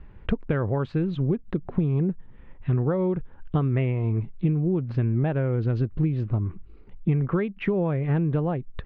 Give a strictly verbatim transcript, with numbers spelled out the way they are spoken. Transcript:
took their horses with the queen, and rode a-maying in woods and meadows as it pleased them, in great joy and delight.